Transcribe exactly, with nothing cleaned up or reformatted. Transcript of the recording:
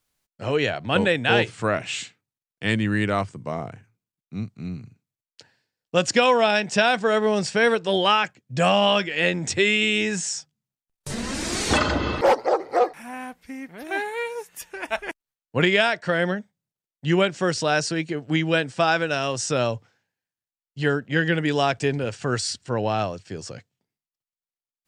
Oh yeah, Monday both, night, both fresh. Andy Reid off the bye. Mm-mm. Let's go, Ryan. Time for everyone's favorite, the lock, dog, and tease. Happy birthday. What do you got, Kramer? You went first last week. We went five and zero, so you're you're going to be locked into first for a while. It feels like.